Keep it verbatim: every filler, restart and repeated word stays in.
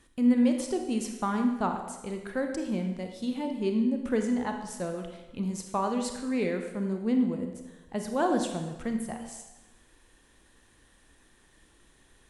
In the midst of these fine thoughts, it occurred to him that he had hidden the prison episode in his father's career from the Winwoods, as well as from the princess.